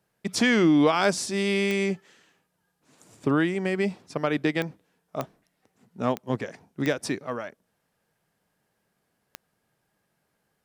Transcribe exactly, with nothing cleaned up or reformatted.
Two. I see three, maybe. Somebody digging? Oh, no. Okay. We got two. All right.